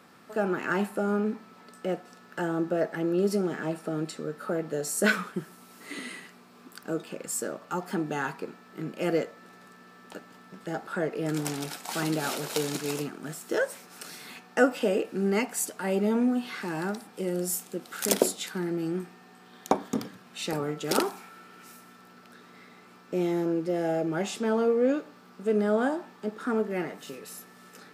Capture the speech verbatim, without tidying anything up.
On my iPhone, at, um, but I'm using my iPhone to record this, so okay, so I'll come back and, and edit that part in when I find out what the ingredient list is. Okay, next item we have is the Prince Charming shower gel, and uh, marshmallow root, vanilla, and pomegranate juice.